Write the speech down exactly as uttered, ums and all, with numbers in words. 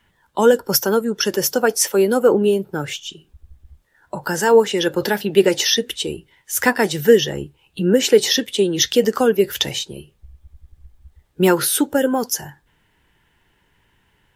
Oleg postanowił przetestować swoje nowe umiejętności. Okazało się, że potrafi biegać szybciej, skakać wyżej i myśleć szybciej niż kiedykolwiek wcześniej. Miał supermoce.